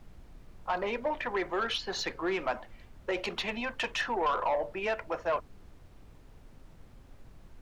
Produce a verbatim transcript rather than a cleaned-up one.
Unable to reverse this agreement, they continued to tour, albeit without